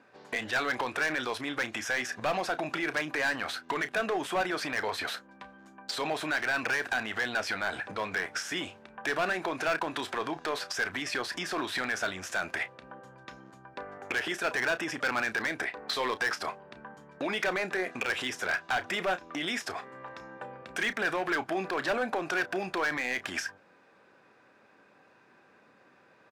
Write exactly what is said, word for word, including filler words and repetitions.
En Ya lo encontré en el dos mil veintiséis vamos a cumplir veinte años, conectando usuarios y negocios. Somos una gran red a nivel nacional, donde, sí, te van a encontrar con tus productos, servicios y soluciones al instante. Regístrate gratis y permanentemente, solo texto. Únicamente registra, activa y listo. doble u doble u doble u punto ya lo encontré punto m x